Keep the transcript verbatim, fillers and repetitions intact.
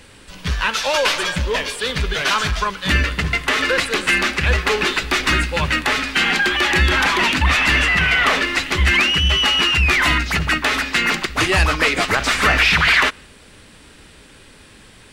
And all of these groups seem to be coming from England. This is Ed Rooney reporting. The Animator. That's fresh.